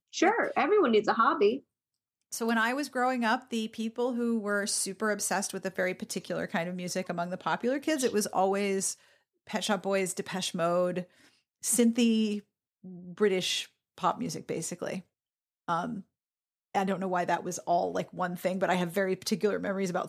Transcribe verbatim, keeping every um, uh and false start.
Sure. Everyone needs a hobby. So when I was growing up, the people who were super obsessed with a very particular kind of music among the popular kids, it was always Pet Shop Boys, Depeche Mode, synthy British pop music, basically. Um, I don't know why that was all like one thing, but I have very particular memories about